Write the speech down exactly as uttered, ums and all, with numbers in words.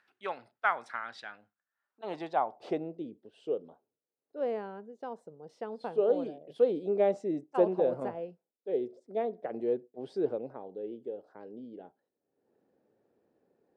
用倒插香，那个就叫天地不顺嘛。对啊，这叫什么相反过来？所以所以应该是真的哈，对，应该感觉不是很好的一个含义啦。